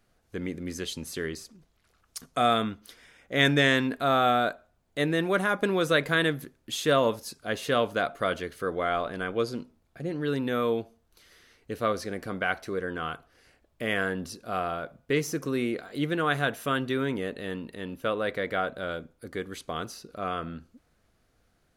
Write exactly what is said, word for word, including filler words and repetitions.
the Meet the Musicians series. Um, and then, uh, and then what happened was I kind of shelved, I shelved that project for a while, and I wasn't, I didn't really know if I was going to come back to it or not. And, uh, basically, even though I had fun doing it and, and felt like I got a, a good response, um,